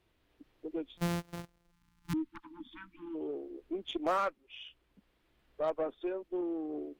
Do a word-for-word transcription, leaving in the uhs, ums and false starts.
estavam sendo intimados, estava sendo